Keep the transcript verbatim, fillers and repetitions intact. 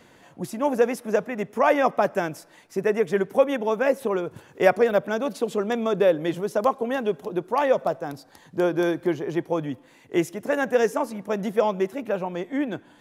Ou sinon, vous avez ce que vous appelez des prior patents, c'est-à-dire que j'ai le premier brevet sur le... Et après, il y en a plein d'autres qui sont sur le même modèle, mais je veux savoir combien de, de prior patents de, de, que j'ai produit. Et ce qui est très intéressant, c'est qu'ils prennent différentes métriques. Là, j'en mets une.